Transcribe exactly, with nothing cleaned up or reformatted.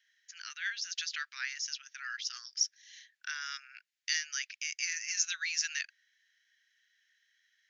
and others is just our biases within ourselves. Um, and like it, it is the reason that